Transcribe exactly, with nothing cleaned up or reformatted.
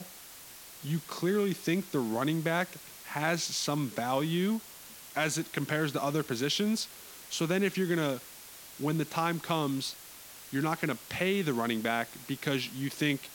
you clearly think the running back has some value as it compares to other positions. So then if you're going to, when the time comes, you're not going to pay the running back because you think